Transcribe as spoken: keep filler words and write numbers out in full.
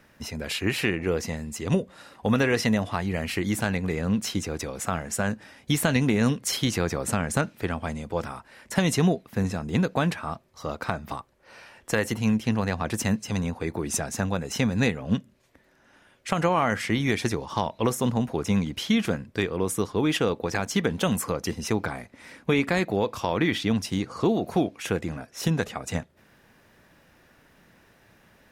性的时事热线节目。我们的热线电话依然是一三零零七九九三二三一三零零七九九三二三，非常欢迎您拨打参与节目，分享您的观察和看法。在接听听众电话之前，先为您回顾一下相关的新闻内容。上周二十一月十九号，俄罗斯总统普京已批准对俄罗斯核威慑国家基本政策进行修改，为该国考虑使用其核武库设定了新的条件。